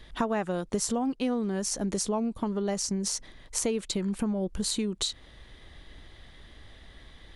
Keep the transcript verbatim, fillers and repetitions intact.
However, this long illness and this long convalescence saved him from all pursuit.